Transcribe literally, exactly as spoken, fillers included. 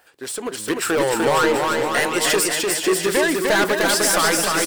There's so much vitriol online, and it's just, it's just, it's the very fabric of society.